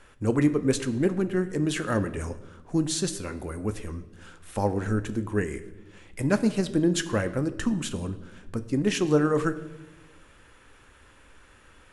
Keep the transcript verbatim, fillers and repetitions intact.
Nobody but Mister Midwinter and Mister Armadale, who insisted on going with him, followed her to the grave, and nothing has been inscribed on the tombstone but the initial letter of her